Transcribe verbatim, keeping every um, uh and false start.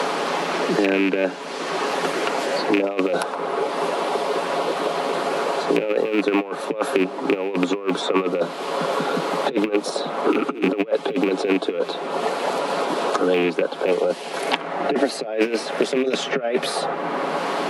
And uh, so now the so now the ends are more fluffy. They'll absorb some of the pigments, the wet pigments into it. And I use that to paint with. Different sizes for some of the stripes.